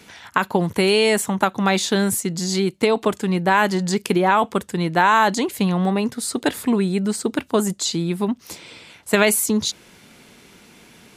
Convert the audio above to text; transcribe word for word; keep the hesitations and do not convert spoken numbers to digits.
aconteçam, tá com mais chance de ter oportunidade, de criar oportunidade, enfim, um momento super fluido, super positivo. Você vai se sentir